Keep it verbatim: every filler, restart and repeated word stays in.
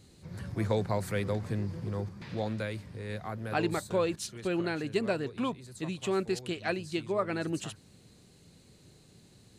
Ali McCoy fue una leyenda del club. He dicho antes que Ali llegó a ganar muchos